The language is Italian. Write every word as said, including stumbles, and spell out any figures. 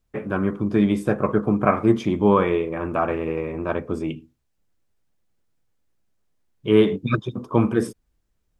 Dal mio punto di vista è proprio comprarti il cibo e andare, andare così. E budget complessivo.